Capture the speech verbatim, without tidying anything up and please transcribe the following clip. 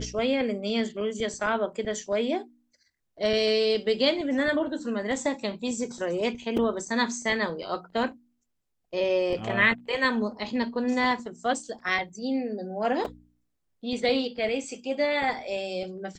شويه لان هي جيولوجيا صعبه كده شويه. آه، بجانب ان انا برضو في المدرسه كان في ذكريات حلوه، بس انا في ثانوي اكتر. آه، كان اه. عندنا م... احنا كنا في الفصل قاعدين من ورا في زي كراسي كده، آه،